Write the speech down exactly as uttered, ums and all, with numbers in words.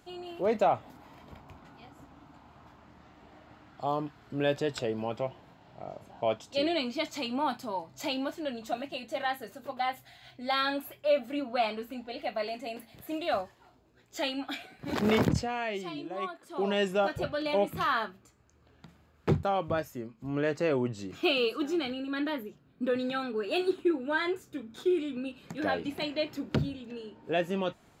Waiter. Yes. Um, mlete chai moto. Uh, hot tea. You know, you chai moto. Chai moto ndo nichomeke uterase esophagus, lungs everywhere. Ndo simpeleke Valentine's. Sindio? Chai mo ni chai. Chai like moto. Unaweza. Kwa table ya reserved. Tawa basi, mlete uji. Hey, uji na nini mandazi? Ndo ninyongwe. Yani you want to kill me. You Kai. have decided to kill me. Lazima